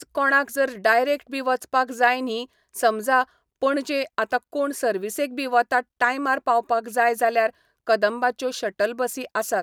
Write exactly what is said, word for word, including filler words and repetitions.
कोणाक जर डायरेक्ट बी वचपाक जाय न्ही समजा पणजे आतां कोण सर्विसेक बी वता टायमार पावपाक जाय जाल्यार कदंबाच्यो शटल बसी आसात.